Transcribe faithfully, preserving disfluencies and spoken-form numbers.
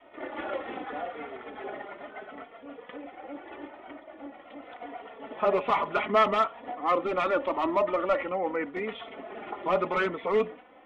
هذا صاحب الحمامة عارضين عليه طبعا مبلغ لكن هو ما يبيش. وهذا ابراهيم سعود